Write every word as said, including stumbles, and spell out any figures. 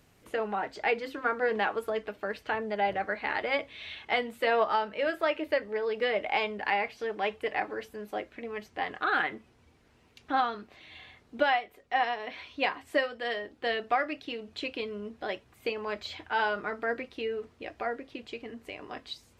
so much. I just remember, and that was like the first time that I'd ever had it, and so um it was, like I said, really good, and I actually liked it ever since, like, pretty much then on. Um but uh yeah, so the the barbecue chicken, like, sandwich, um or barbecue yeah barbecue chicken sandwich